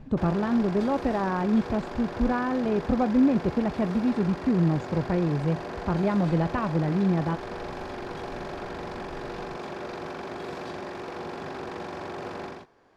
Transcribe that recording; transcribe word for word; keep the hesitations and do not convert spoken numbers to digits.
Sto parlando dell'opera infrastrutturale, probabilmente quella che ha diviso di più il nostro paese. Parliamo della TAV, la linea da...